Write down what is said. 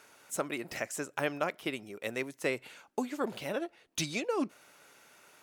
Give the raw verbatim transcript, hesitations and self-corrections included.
somebody in Texas, I am not kidding you, and they would say, oh, you're from Canada? Do you know